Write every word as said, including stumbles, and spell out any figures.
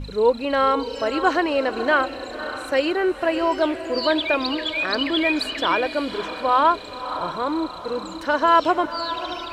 रोगिणां परिवहनेन विना सैरन् प्रयोगं कुर्वन्तं आम्बुलेन्स् चालकं दृष्ट्वा अहं क्रुद्धः अभवम्।